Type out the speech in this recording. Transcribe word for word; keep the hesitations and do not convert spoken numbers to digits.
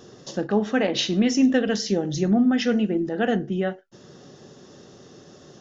que ofereixi més integracions i amb un major nivell de garantia